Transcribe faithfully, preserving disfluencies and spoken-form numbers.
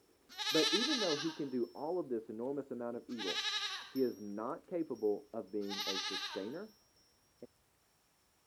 But even though he can do all of this enormous amount of evil, he is not capable of being a sustainer